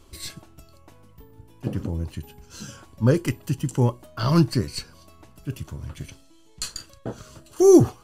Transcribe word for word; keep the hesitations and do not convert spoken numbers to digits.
thirty-four inches. Make it thirty-four ounces. thirty-four inches. Whew.